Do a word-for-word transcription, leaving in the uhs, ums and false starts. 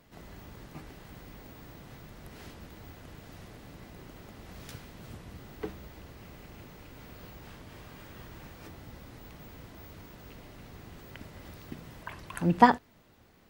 감사.